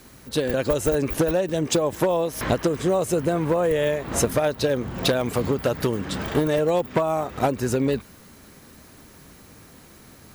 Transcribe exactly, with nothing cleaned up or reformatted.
La cosa înțelegem ce a fost, atunci nu o să dăm voie să facem ce am făcut atunci. În Europa, antisemitism